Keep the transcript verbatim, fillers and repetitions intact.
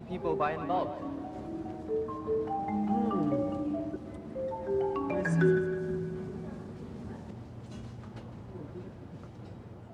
People buy in bulk. Hmm. I see.